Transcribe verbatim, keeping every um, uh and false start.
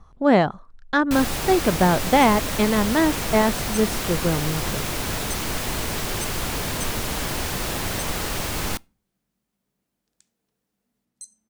Well, I must think about that, and I must ask Mister Wilmington.